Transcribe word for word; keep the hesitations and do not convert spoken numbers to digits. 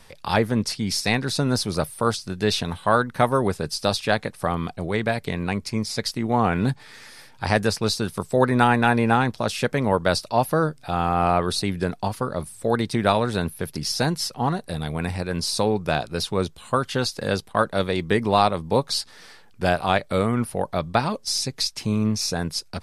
Ivan T. Sanderson. This was a first edition hardcover with its dust jacket from way back in nineteen sixty-one. I had this listed for forty-nine ninety-nine plus shipping or best offer. Uh, received an offer of forty-two dollars and fifty cents on it, and I went ahead and sold that. This was purchased as part of a big lot of books that I own for about sixteen cents a